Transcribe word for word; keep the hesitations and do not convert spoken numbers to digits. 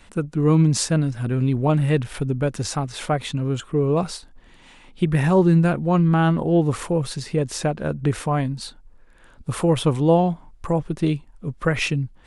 that the Roman Senate had only one head for the better satisfaction of his cruel lust, he beheld in that one man all the forces he had set at defiance, the force of law, property, oppression,